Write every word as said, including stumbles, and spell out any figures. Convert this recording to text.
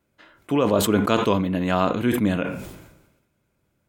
tulevaisuuden katoaminen ja rytmien